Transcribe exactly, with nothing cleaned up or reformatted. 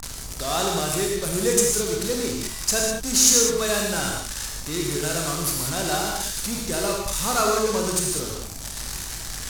काल माझे पहिले चित्र विकले मी छत्तीसशे रुपयांना. ते घेणारा माणूस म्हणाला की त्याला फार आवडले माझं चित्र.